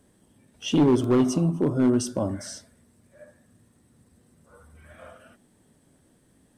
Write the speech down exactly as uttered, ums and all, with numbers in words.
She was waiting for her response.